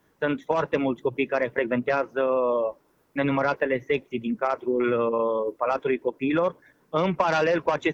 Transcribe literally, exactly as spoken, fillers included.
Sunt foarte mulți copii care frecventează nenumăratele secții din cadrul Palatului Copiilor. În paralel cu aceste